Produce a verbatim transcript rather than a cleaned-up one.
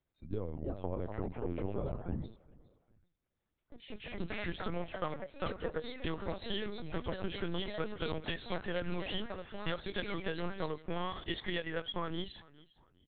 C'est-à-dire montrant la conclusion de la réponse. Justement, tu parles de capacité offensive. Je pense que Chenille va te présenter son intérêt de Mofi. D'ailleurs, c'est peut-être l'occasion de faire le point. Est-ce qu'il y a des absents à Nice?